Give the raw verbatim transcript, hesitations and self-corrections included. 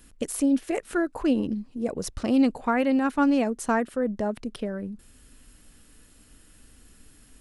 It seemed fit for a queen, yet was plain and quiet enough on the outside for a dove to carry.